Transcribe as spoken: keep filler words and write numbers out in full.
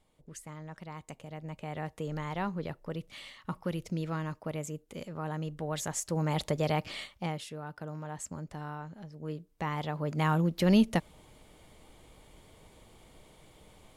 fókuszálnak, rátekerednek erre a témára, hogy akkor itt, akkor itt mi van, akkor ez itt valami borzasztó, mert a gyerek első alkalommal azt mondta az új párra, hogy ne aludjon itt.